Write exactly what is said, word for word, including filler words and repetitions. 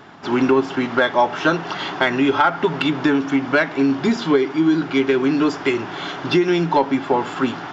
Windows feedback option, and you have to give them feedback. In this way you will get a Windows ten genuine copy for free.